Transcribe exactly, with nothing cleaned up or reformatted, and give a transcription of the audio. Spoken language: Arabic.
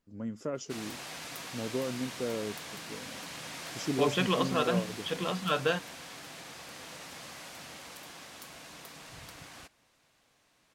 ما ينفعش الموضوع ان انت تشيل هو وزن بشكل تقيل اسرع مره ده واحده. بشكل اسرع ده